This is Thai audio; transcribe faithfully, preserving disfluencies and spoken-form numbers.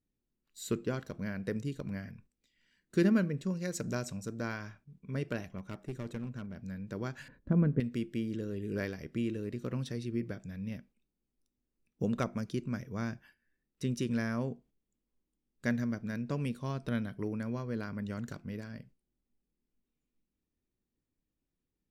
สุดยอดกับงานเต็มที่กับงานคือถ้ามันเป็นช่วงแค่สัปดาห์สองสัปดาห์ไม่แปลกหรอกครับที่เขาจะต้องทำแบบนั้นแต่ว่าถ้ามันเป็นปีๆเลยหรือหลายๆปีเลยที่เขาต้องใช้ชีวิตแบบนั้นเนี่ยผมกลับมาคิดใหม่ว่าจริงๆแล้วการทำแบบนั้นต้องมีข้อตระหนักรู้นะว่าเวลามันย้อนกลับไม่ได้